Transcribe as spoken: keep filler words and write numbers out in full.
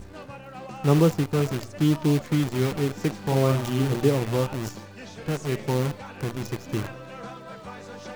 Number sequence is T two three zero eight six four one G and date of birth is third April twenty sixteen.